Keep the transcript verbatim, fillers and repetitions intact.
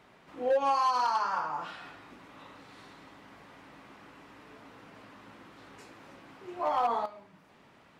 哇！哇！